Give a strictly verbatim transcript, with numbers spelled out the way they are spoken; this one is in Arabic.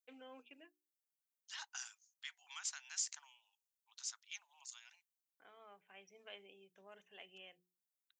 إنه كده؟ لأ، بيبقوا مثلًا ناس كانوا متسابقين وهُم صغيّرين. آه، فعايزين بقى ي يتوارث الأجيال.